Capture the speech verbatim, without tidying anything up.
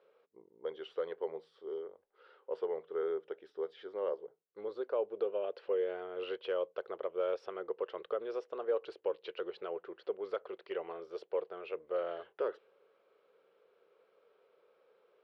będziesz w stanie pomóc osobom, które w takiej sytuacji się znalazły. Muzyka obudowała twoje życie od tak naprawdę samego początku. A mnie zastanawiało, czy sport cię czegoś nauczył. Czy to był za krótki romans ze sportem, żeby... Tak.